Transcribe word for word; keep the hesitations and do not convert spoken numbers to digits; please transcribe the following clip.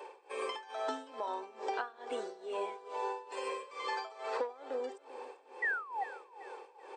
伊蒙阿利耶婆卢